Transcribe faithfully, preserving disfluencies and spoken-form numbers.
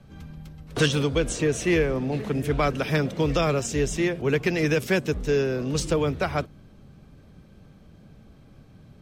تجربات سياسية ممكن في بعض الأحيان تكون ظاهرة سياسية، ولكن إذا فاتت المستوى نتاعها